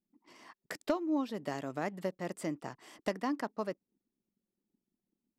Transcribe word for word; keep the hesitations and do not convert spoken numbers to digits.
Kto môže darovať dve percentá? Tak Danka, povedz.